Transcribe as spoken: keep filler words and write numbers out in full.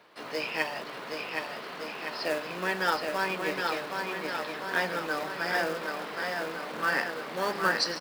they had, they had, they had. So he might not so find it again. Find it again. I don't know. I don't know. I don't know. My Walmart is